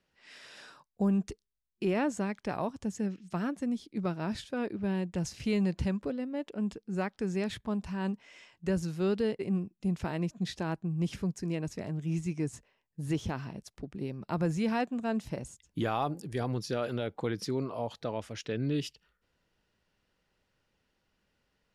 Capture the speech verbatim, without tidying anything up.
Und er sagte auch, dass er wahnsinnig überrascht war über das fehlende Tempolimit und sagte sehr spontan, das würde in den Vereinigten Staaten nicht funktionieren. Das wäre ein riesiges Sicherheitsproblem. Aber Sie halten dran fest. Ja, wir haben uns ja in der Koalition auch darauf verständigt,